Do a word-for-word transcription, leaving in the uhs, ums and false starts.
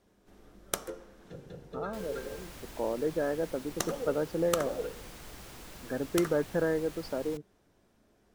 हाँ मेरे भाई, तो कॉलेज आएगा तभी तो कुछ पता चलेगा यार। घर पे ही बैठे रहेगा तो सारी